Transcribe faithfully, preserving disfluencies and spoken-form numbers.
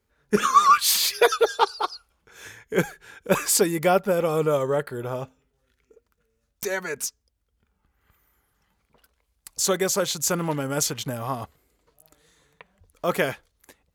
Oh, shit. So you got that on uh, record, huh? Damn it. So I guess I should send him on my message now, huh? Okay.